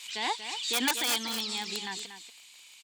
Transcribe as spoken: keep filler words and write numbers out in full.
என்ன செய்யணும் நீங்க அப்படின்னாக்க